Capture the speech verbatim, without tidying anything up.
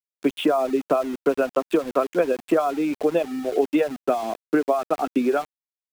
uffiċjali tal-preżentazzjoni tal-kredenziali jkun hemm udjenza privata qasira